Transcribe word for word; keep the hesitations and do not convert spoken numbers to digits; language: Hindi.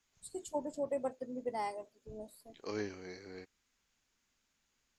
उसके छोटे छोटे बर्तन भी बनाया करती थी मैं उससे। ओए ओए ओए।